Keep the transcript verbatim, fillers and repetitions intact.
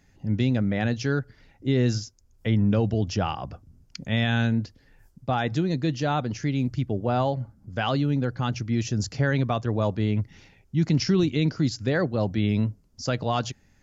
and being a manager is a noble job. And by doing a good job and treating people well, valuing their contributions, caring about their well-being, you can truly increase their well-being psychologically